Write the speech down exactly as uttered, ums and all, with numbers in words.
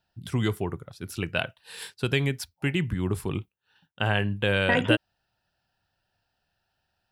through your photographs. It's like that. So I think it's pretty beautiful. And uh, that